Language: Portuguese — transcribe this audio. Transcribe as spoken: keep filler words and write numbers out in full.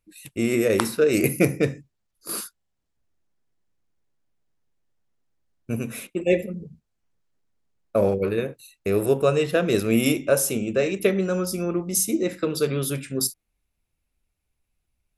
E é isso aí. E daí, olha, eu vou planejar mesmo. E assim, e daí terminamos em Urubici, daí ficamos ali os últimos